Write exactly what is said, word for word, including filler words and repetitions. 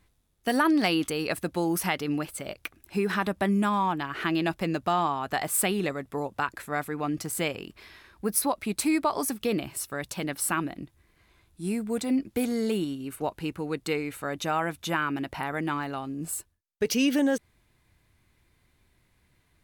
The landlady of the Bull's Head in Whitwick, who had a banana hanging up in the bar that a sailor had brought back for everyone to see, would swap you two bottles of Guinness for a tin of salmon. You wouldn't believe what people would do for a jar of jam and a pair of nylons. But even as